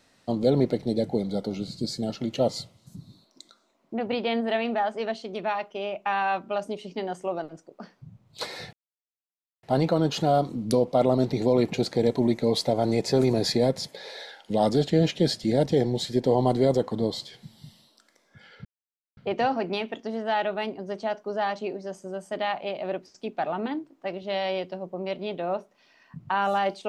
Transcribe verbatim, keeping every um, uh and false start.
Vám veľmi pekne ďakujem za to, že ste si našli čas. Dobrý den, zdravím vás i vaše diváky a vlastně všechny na Slovensku. Pani Konečná, do parlamentných volieb v Českej republike ostáva necelý mesiac. Vládzete ešte, stíhate? Musíte toho mať viac ako dosť. Je to hodně, protože zároveň od začátku září už zase zasedá i Evropský parlament, takže je toho poměrně dost, ale člověk